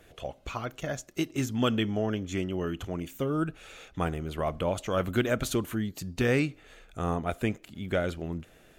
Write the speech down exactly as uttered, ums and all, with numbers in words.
Talk podcast. It is Monday morning, January twenty-third. My name is Rob Doster. I have a good episode for you today. Um, I think you guys will